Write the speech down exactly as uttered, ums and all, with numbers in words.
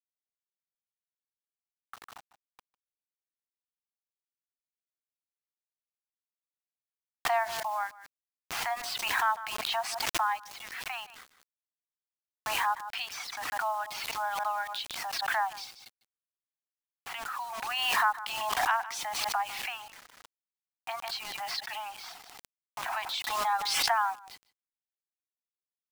Therefore, since we have been justified through faith, we have peace with God through our Lord Jesus Christ, through whom we have gained access by faith into this grace in which we now stand.